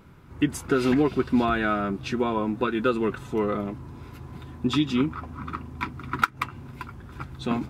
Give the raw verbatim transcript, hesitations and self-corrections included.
It doesn't work with my uh, Chihuahua, but it does work for uh, Gigi. So